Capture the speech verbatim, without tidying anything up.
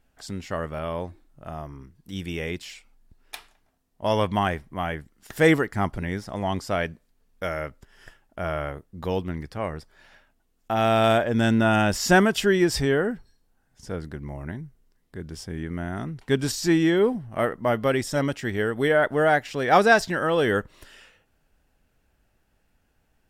and Charvel, um, E V H, all of my my favorite companies alongside uh, uh, Goldman Guitars. Uh, and then uh, Symmetry is here. It says good morning. Good to see you, man. Good to see you, Our, my buddy Symmetry here. We are we're actually. I was asking you earlier.